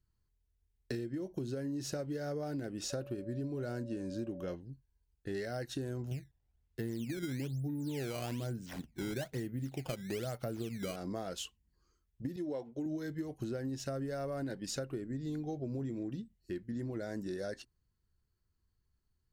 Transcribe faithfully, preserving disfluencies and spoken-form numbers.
Ebyokuzannyisa by'abaana bisatu ebirimu langi enzirugavu, eya kyenvu, enjeru ne bbululu ow'amazzi era ebiriko kaddole akazodde amaaso biri waggulu w'ebyokuzannyisa by'abaana bisatu ebiringa obumulimuli ebirimu langi eya